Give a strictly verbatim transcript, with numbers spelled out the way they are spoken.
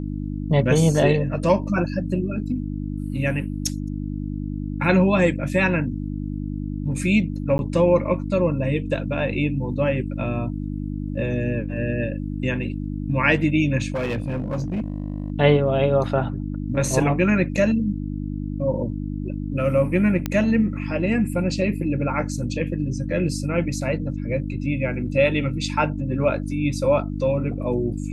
أكيد بس أيوه. اتوقع لحد دلوقتي يعني، هل هو هيبقى فعلا مفيد لو اتطور اكتر، ولا هيبدأ بقى ايه الموضوع يبقى آه آه، يعني معادي لينا شوية، فاهم قصدي؟ أيوه أيوه فاهمك. بس لو هو جينا نتكلم، اه اه لو لو جينا نتكلم حاليا، فانا شايف اللي بالعكس، انا شايف ان الذكاء الاصطناعي بيساعدنا في حاجات كتير. يعني متهيألي مفيش حد دلوقتي سواء طالب او